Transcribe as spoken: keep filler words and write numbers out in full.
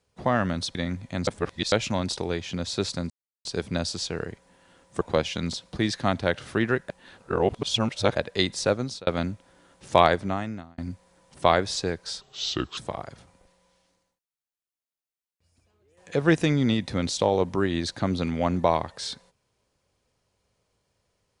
requirements meeting and for professional installation assistance if necessary. For questions, please contact Friedrich at eight seven seven, five nine nine, five six six five. Everything you need to install a Breeze comes in one box.